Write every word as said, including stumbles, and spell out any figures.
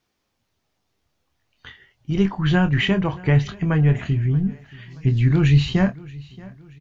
Il est cousin du chef d'orchestre Emmanuel Krivine et du logicien